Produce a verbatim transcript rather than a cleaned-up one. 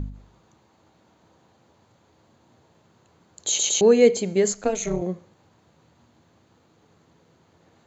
чего я тебе скажу